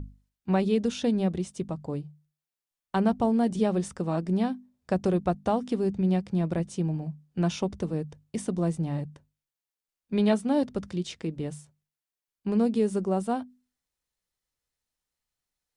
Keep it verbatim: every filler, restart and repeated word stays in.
Моей душе не обрести покой. Она полна дьявольского огня, который подталкивает меня к необратимому, нашептывает и соблазняет. Меня знают под кличкой Бес. Многие за глаза